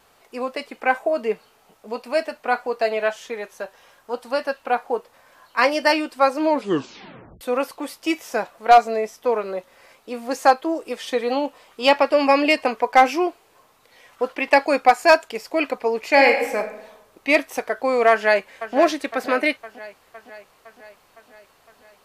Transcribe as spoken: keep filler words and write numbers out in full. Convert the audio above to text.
И вот эти проходы, вот в этот проход они расширятся, вот в этот проход, они дают возможность раскуститься в разные стороны, и в высоту, и в ширину. И я потом вам летом покажу, вот при такой посадке, сколько получается перца, какой урожай. Можете посмотреть.